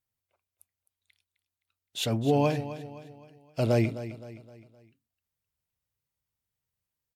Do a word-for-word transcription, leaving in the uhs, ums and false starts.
So why are they